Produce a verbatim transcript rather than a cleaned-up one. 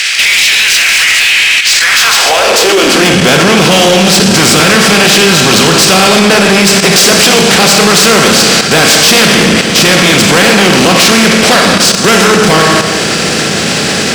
One, two, and three bedroom homes, designer finishes, resort style amenities, exceptional customer service. That's Champion. Champion's brand new luxury apartments, Redwood Park.